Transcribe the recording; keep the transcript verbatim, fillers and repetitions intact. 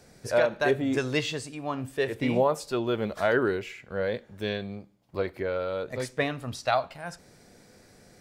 It's got um, that he, delicious E one fifty. If he wants to live in Irish, right, then like... Uh, expand like, from stout cask?